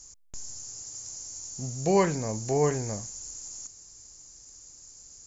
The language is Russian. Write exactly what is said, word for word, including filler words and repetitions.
больно больно